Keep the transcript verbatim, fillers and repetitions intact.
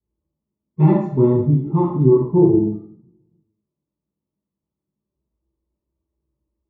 That's when he caught your cold.